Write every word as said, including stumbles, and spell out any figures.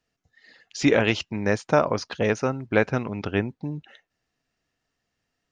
Sie errichten Nester aus Gräsern, Blättern und Rinden.